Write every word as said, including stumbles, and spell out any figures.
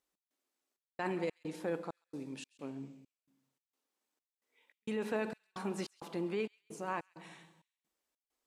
Dann werden die Völker zu ihm strömen. Viele Völker machen sich auf den Weg und sagen,